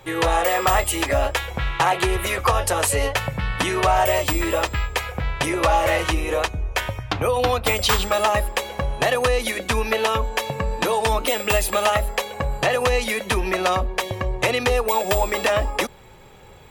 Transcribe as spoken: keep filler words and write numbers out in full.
You are the mighty God. I give you courtesy. You are the hero. You are the hero. No one can change my life. Not the way you do me, Lord. No one can bless my life. Not the way you do me, Lord. Any man won't hold me down. You